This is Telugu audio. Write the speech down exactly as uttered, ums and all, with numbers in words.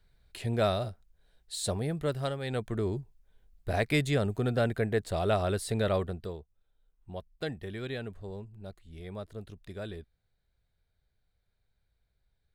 ముఖ్యంగా సమయం ప్రధానమైనప్పుడు ప్యాకేజీ అనుకున్న దానికంటే చాలా ఆలస్యంగా రావడంతో మొత్తం డెలివరీ అనుభవం నాకు ఏమాత్రం తృప్తిగా లేదు.